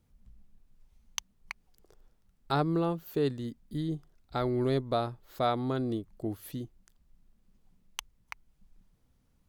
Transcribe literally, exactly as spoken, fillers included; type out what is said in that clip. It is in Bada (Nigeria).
Amla feli i aŋwrɛba fa mani kɔfi.